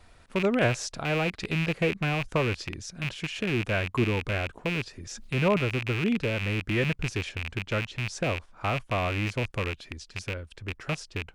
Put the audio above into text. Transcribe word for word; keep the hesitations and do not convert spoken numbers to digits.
For the rest, I like to indicate my authorities and to show their good or bad qualities, in order that the reader may be in a position to judge himself how far these authorities deserve to be trusted.